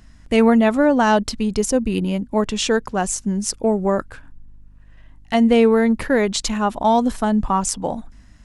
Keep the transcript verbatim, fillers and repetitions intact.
They were never allowed to be disobedient or to shirk lessons or work, and they were encouraged to have all the fun possible.